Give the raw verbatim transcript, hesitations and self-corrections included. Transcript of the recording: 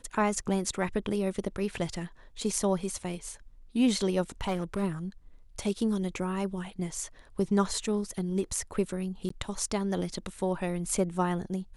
eyes glanced rapidly over the brief letter, she saw his face, usually of a pale brown, taking on a dry whiteness. With nostrils and lips quivering, he tossed down the letter before her and said violently,